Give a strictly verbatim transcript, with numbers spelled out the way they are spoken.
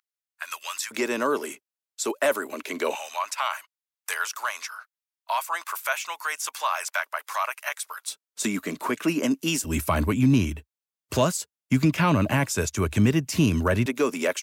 And the ones who get in early so everyone can go home on time. There's Grainger, offering professional-grade supplies backed by product experts so you can quickly and easily find what you need. Plus, you can count on access to a committed team ready to go the extra